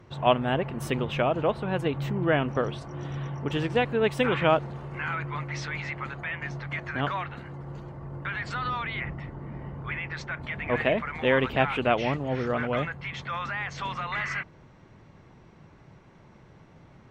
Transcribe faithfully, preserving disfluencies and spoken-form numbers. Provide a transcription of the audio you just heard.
It's automatic and single shot. It also has a two round burst, which is exactly like single shot. Now it won't be so easy for the bandits to get to nope. the cordon. But it's not over yet. We need to start getting okay, ready for they already captured that one while we were on the way. Teach those assholes a lesson.